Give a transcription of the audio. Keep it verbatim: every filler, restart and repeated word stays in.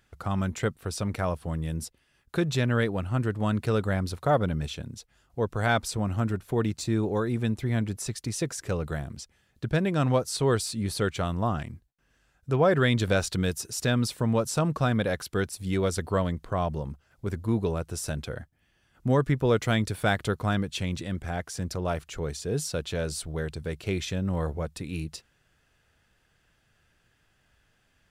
a common trip for some Californians, could generate one hundred one kilograms of carbon emissions, or perhaps one hundred forty-two or even three hundred sixty-six kilograms, depending on what source you search online. The wide range of estimates stems from what some climate experts view as a growing problem, with Google at the center. More people are trying to factor climate change impacts into life choices, such as where to vacation or what to eat.